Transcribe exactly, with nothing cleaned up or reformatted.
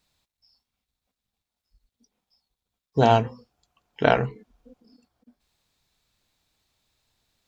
Claro, claro.